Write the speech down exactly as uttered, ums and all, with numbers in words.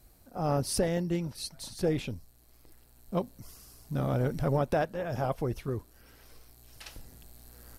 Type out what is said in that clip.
uh, sanding station. Oh, no, I don't. I want that halfway through.